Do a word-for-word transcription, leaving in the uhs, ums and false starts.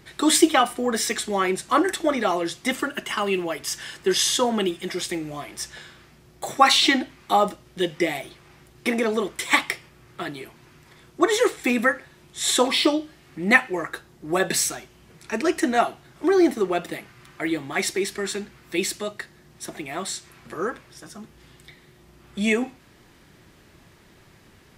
Go seek out four to six wines, under twenty dollars, different Italian whites. There's so many interesting wines. Question of the day. Gonna get a little tech on you. What is your favorite social network website? I'd like to know. I'm really into the web thing. Are you a MySpace person? Facebook? Something else? Verb? Is that something? You